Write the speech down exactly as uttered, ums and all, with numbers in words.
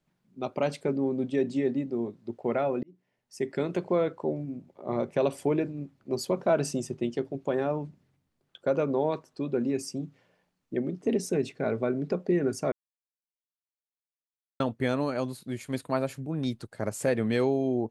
na prática, no, no dia a dia ali do, do coral ali, você canta com, a- com aquela folha na sua cara, assim, você tem que acompanhar o- cada nota, tudo ali, assim. E é muito interessante, cara, vale muito a pena, sabe? Não, o piano é um dos dos instrumentos que eu mais acho bonito, cara. Sério, o meu.